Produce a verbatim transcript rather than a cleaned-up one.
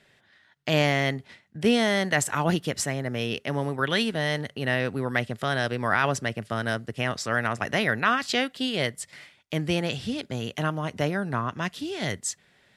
And then that's all he kept saying to me. And when we were leaving, you know, we were making fun of him, or I was making fun of the counselor. And I was like, they are not your kids. And then it hit me. And I'm like, they are not my kids.